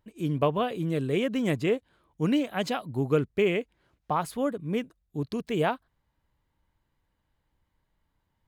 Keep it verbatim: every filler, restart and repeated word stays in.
ᱤᱧ ᱵᱟᱵᱟ ᱤᱧᱮ ᱞᱟᱹᱭ ᱟᱹᱫᱤᱧᱟ ᱡᱮ ᱩᱱᱤ ᱟᱡᱟᱜ ᱜᱩᱜᱚᱞ ᱯᱮ ᱯᱟᱥᱳᱣᱟᱨᱰ ᱢᱤᱫ ᱩᱛᱩ ᱛᱮᱭᱟᱜ